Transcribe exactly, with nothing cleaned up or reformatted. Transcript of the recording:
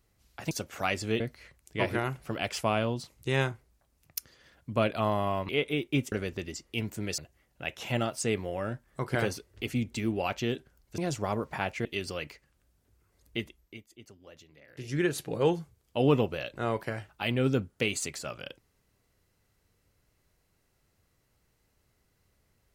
I think Surprisevich, the guy okay. who, from X-Files. Yeah. But um, it, it, it's part of it that is infamous, and I cannot say more. Okay. Because if you do watch it, the thing as Robert Patrick is like, it it's it's legendary. Did you get it spoiled? A little bit. Oh, okay. I know the basics of it.